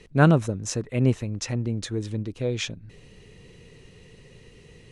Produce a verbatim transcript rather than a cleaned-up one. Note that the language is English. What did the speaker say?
None of them said anything tending to his vindication.